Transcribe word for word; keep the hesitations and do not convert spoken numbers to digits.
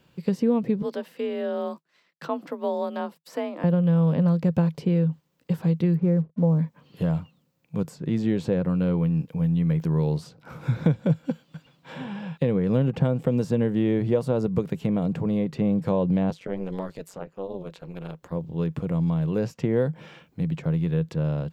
because you want people to feel comfortable enough saying, I don't know, and I'll get back to you if I do hear more. Yeah. Well, it's easier to say I don't know when, when you make the rules. Anyway, learned a ton from this interview. He also has a book that came out in twenty eighteen called Mastering the Market Cycle, which I'm going to probably put on my list here. Maybe try to get it uh,